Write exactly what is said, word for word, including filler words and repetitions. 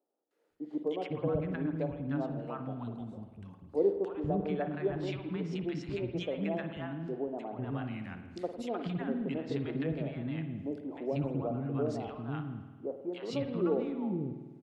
Equipos maquetas no bonitas se forman un buen conjunto. Por eso que la relación Messi-P S G tiene que terminar de buena manera. ¿Se imaginan en el semestre que viene Messi jugando en el Barcelona y haciendo lo digo?